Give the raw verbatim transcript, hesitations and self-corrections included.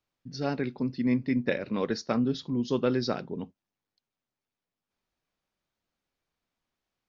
Colonizzare il continente interno, restando escluso dall'esagono.